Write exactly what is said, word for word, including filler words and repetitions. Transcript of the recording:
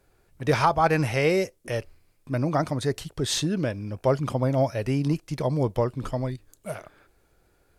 Men det har bare den hage, at man nogle gange kommer til at kigge på sidemanden, når bolden kommer ind over. Er det egentlig ikke dit område, bolden kommer i? Ja.